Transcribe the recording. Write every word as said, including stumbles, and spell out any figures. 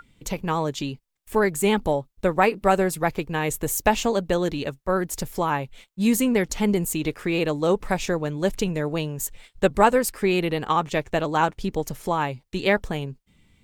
technology. For example, the Wright brothers recognized the special ability of birds to fly, using their tendency to create a low pressure when lifting their wings. The brothers created an object that allowed people to fly, the airplane.